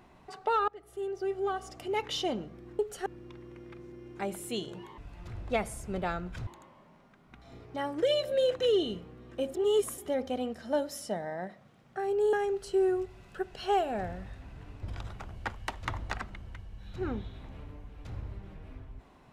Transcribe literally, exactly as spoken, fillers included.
Bob, it seems we've lost connection. I see. Yes, madame. Now leave me be! It's me, they're getting closer. I need time to prepare. Hmm.